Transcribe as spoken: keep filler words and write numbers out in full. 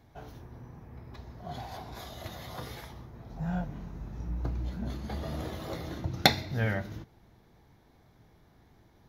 There.